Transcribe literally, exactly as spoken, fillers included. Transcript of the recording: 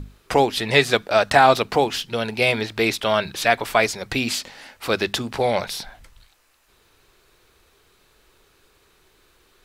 approach, and his uh, Tao's approach during the game is based on sacrificing a piece for the two pawns.